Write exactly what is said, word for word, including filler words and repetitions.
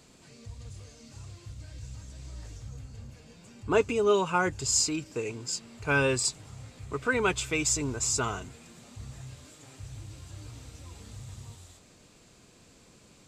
Might be a little hard to see things because we're pretty much facing the sun.